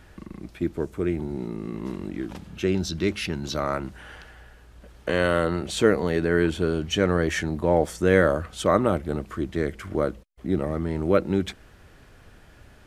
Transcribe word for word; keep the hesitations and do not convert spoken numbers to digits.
People are putting your Jane's Addictions on, and certainly there is a generation gulf there. So I'm not going to predict what, you know, I mean, what new